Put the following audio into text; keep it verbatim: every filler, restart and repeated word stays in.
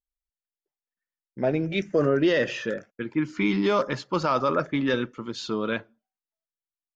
Ma l'inghippo non riesce, perché il figlio è sposato alla figlia del professore.